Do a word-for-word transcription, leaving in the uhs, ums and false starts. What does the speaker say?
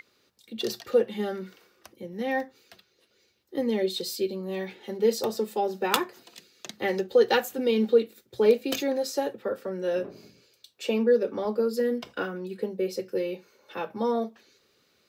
You could just put him in there, and there he's just seating there. And this also falls back, and the play, that's the main play, play feature in this set, apart from the chamber that Maul goes in. Um, you can basically have Maul